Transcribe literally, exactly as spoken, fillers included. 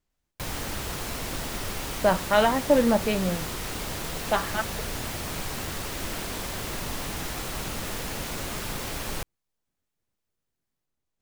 صح، على حسب المكان يعني. صح.